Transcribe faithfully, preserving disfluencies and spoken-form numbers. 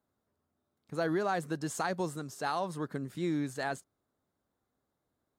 Because I realized the disciples themselves were confused as